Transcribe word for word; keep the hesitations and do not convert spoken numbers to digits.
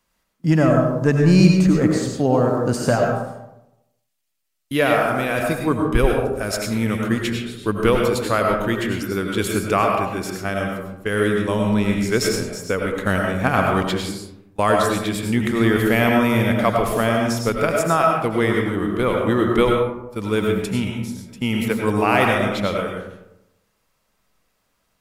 you know, the need to explore the self. Yeah, I mean, I think we're built as communal creatures. We're built as tribal creatures that have just adopted this kind of very lonely existence that we currently have, which is largely just nuclear family and a couple friends, but that's not the way that we were built. We were built to live in teams, teams that relied on each other.